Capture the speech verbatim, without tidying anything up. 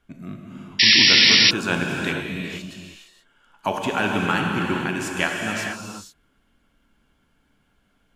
und unterdrückte seine Bedenken nicht. Auch die Allgemeinbildung eines Gärtners